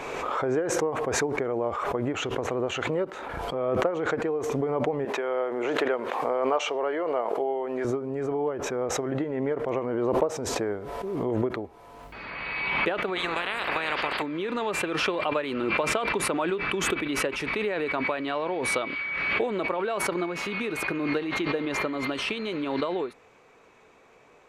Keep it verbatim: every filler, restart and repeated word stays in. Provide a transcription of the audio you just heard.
Хозяйство в поселке Орлах. Погибших, пострадавших нет. Также хотелось бы напомнить жителям нашего района о не забывать о соблюдении мер пожарной безопасности в быту. пятого января в аэропорту Мирного совершил аварийную посадку самолет Ту сто пятьдесят четыре авиакомпании «Алроса». Он направлялся в Новосибирск, но долететь до места назначения не удалось.